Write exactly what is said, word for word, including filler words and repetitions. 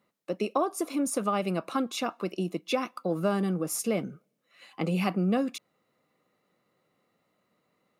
but the odds of him surviving a punch-up with either Jack or Vernon were slim, and he had no